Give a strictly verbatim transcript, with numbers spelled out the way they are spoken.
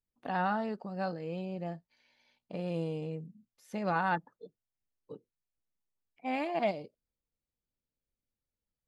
Praia com a galera, é, sei lá. É,